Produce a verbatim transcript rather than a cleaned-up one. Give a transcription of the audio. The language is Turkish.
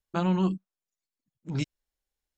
Ben onu